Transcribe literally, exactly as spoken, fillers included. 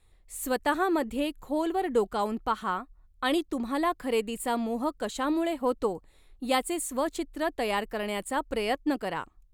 स्वतःमध्ये खोलवर डोकावून पहा आणि तुम्हाला खरेदीचा मोह कशामुळे होतो याचे स्वचित्र तयार करण्याचा प्रयत्न करा.